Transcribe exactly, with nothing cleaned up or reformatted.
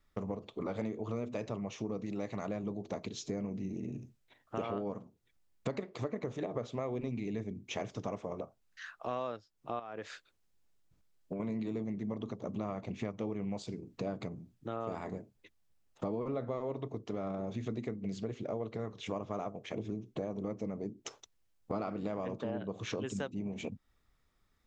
برضه والاغاني الاغنيه بتاعتها المشهوره دي اللي كان عليها اللوجو بتاع كريستيانو دي. دي اه حوار. فاكر فاكر كان في لعبه اسمها ويننج احداشر، مش عارف انت تعرفها ولا لا. اه اه عارف. ويننج احداشر دي برضه كانت قبلها، كان فيها الدوري المصري وبتاع، كان فيها اه حاجات. فبقول لك بقى برضه كنت بقى فيفا دي كانت بالنسبه لي في الاول كده ما كنتش بعرف العب ومش عارف ايه بتاع، دلوقتي انا بقيت بلعب اللعبه على طول، انت بخش التيمت لسه تيم ومش عارف.